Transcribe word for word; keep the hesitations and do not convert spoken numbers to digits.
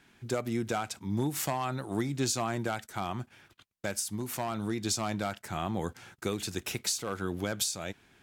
w w w dot mufon redesign dot com. That's mufon redesign dot com, or go to the Kickstarter website.